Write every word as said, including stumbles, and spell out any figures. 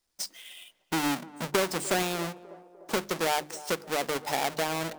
We built a frame, put the black thick rubber pad down,